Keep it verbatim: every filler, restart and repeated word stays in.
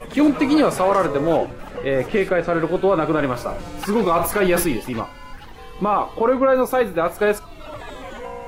基本的には触られても、えー、警戒されることはなくなりました。すごく扱いやすいです、今。まあ、これぐらいのサイズで扱いやすく